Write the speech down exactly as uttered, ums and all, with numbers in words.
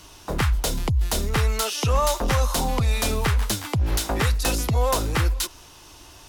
Не нашел плохую, ветер смотрит